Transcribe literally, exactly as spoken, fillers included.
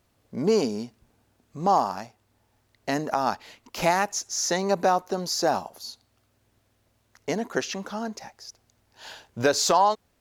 me, my, and I. Cats sing about themselves in a Christian context. The song